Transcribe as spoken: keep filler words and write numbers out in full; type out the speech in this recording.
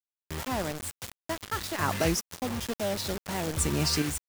parents to hash out those controversial parenting issues